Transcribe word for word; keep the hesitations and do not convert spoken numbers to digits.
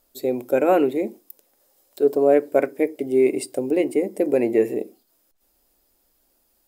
Same કરવાનું છે તો તમારે પરફેક્ટ જે સ્તંભલેન છે તે બની જશે।